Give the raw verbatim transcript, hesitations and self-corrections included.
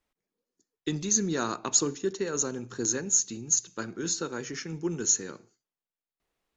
In diesem Jahr absolvierte er seinen Präsenzdienst beim österreichischen Bundesheer.